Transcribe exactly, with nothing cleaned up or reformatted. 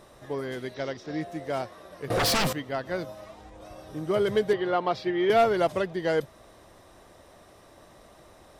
De, de característica específica. Acá, indudablemente que la masividad de la práctica de